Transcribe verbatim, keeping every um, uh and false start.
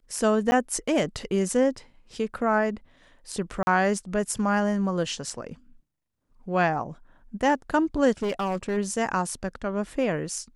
"So that's it, is it?" he cried, surprised but smiling maliciously. "Well, that completely alters the aspect of affairs.